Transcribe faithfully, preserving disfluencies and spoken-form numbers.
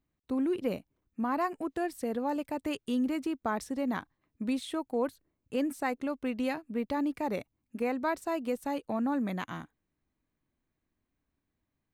ᱛᱩᱞᱩᱡ ᱨᱮ ᱢᱟᱨᱟᱝ ᱩᱛᱟᱹᱨ ᱥᱮᱨᱣᱟ ᱞᱮᱠᱟᱛᱮ ᱤᱝᱨᱮᱡᱤ ᱯᱟᱹᱨᱥᱤ ᱨᱮᱱᱟᱜ ᱵᱤᱥᱥᱚᱠᱳᱥ, ᱮᱱᱥᱟᱭᱠᱞᱳᱯᱤᱰᱤᱭᱟ ᱵᱨᱤᱴᱟᱱᱤᱠᱟ ᱨᱮ ᱜᱮᱞᱵᱟᱨ ᱥᱟᱭ ᱜᱮᱥᱟᱭ ᱚᱱᱚᱞ ᱢᱮᱱᱟᱜᱼᱟ ᱾